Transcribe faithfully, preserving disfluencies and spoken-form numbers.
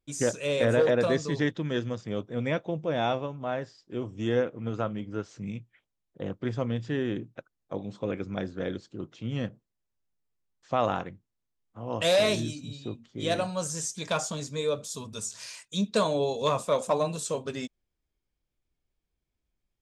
Que Isso, é, Era, era desse voltando. jeito mesmo, assim. Eu, eu nem acompanhava, mas eu via os meus amigos assim, é, principalmente alguns colegas mais velhos que eu tinha, falarem. Nossa, É, isso, não sei o e, e eram quê. umas explicações meio absurdas. Então, ô, ô, Rafael, falando sobre